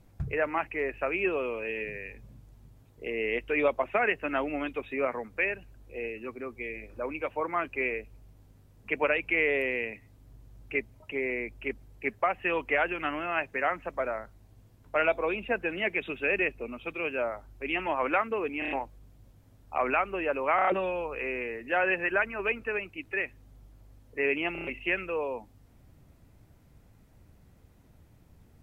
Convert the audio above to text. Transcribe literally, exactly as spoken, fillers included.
era más que sabido, eh, eh, esto iba a pasar, esto en algún momento se iba a romper. Eh, yo creo que la única forma que, que por ahí que, que, que, que, que pase o que haya una nueva esperanza para, para la provincia tenía que suceder esto. Nosotros ya veníamos hablando, veníamos hablando, dialogando, eh, ya desde el año veinte veintitrés le veníamos diciendo